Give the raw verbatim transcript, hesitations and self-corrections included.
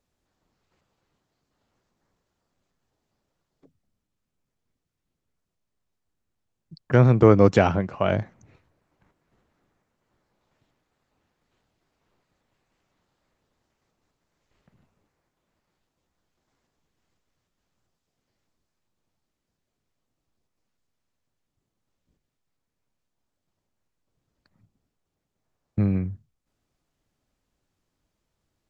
跟很多人都夹很快。嗯，